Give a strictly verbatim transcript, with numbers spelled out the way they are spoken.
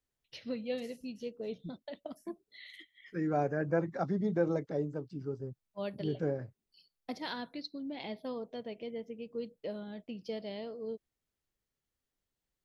कि भैया मेरे पीछे कोई ना आ रहा हो। सही बात है, डर अभी भी डर लगता है इन सब चीजों से। बहुत डर ये तो लगता। है। अच्छा, आपके स्कूल में ऐसा होता था क्या, जैसे कि कोई टीचर है,